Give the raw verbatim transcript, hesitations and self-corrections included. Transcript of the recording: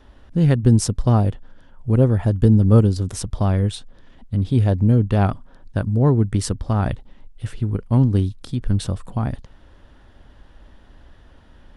They had been supplied, whatever had been the motives of the suppliers, and he had no doubt that more would be supplied if he would only keep himself quiet.